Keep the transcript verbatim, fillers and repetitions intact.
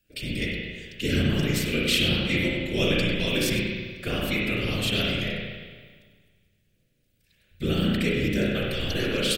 कि हमारी सुरक्षा एवं क्वालिटी पॉलिसी काफी प्रभावशाली है। प्लांट के भीतर अठारह वर्ष